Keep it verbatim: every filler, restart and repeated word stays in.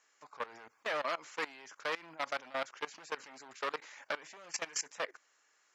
Yeah, alright, three years clean. I've had a nice Christmas. Everything's all jolly. Um, if you want to send us a text